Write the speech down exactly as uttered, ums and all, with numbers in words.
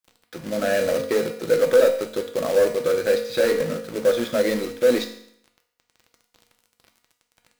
mõne eelnevalt keedetud ega põletatud, kuna valgud olid hästi säilinud, lubas üsna kindlalt välist